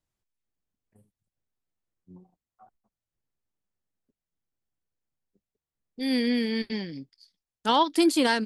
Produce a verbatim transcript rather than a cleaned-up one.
嗯嗯嗯嗯，然后听起来